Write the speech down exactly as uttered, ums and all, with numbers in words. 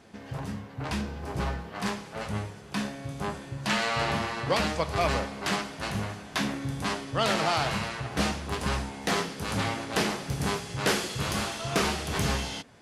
Run for cover. Run and hide.